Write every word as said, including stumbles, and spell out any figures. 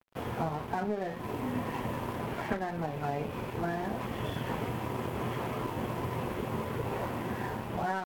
Uh, I'm going to turn on my light lamp. Wow,